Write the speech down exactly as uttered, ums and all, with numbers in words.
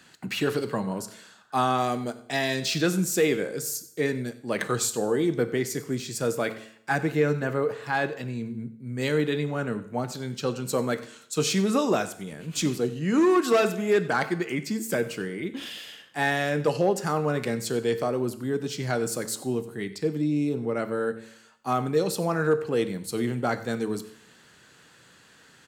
pure for the promos. Um, and she doesn't say this in like her story, but basically she says like, Abigail never had any, married anyone or wanted any children. So I'm like, so she was a lesbian. She was a huge lesbian back in the eighteenth century. And the whole town went against her. They thought it was weird that she had this like school of creativity and whatever. Um, and they also wanted her palladium. So even back then there was